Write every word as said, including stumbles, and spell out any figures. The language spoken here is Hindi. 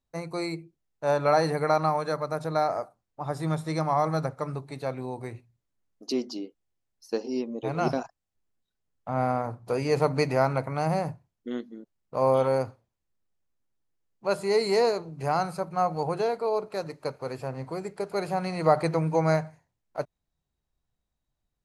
कहीं कोई अ, लड़ाई झगड़ा ना हो जाए, पता चला अ, हंसी मस्ती के माहौल में धक्कम धुक्की चालू हो गई। जी जी, सही है मेरे है ना। भैया। हाँ, तो ये सब भी ध्यान रखना है। हम्म हम्म। और बस यही है, ध्यान से अपना वो हो जाएगा, और क्या दिक्कत परेशानी, कोई दिक्कत परेशानी नहीं, बाकी तुमको मैं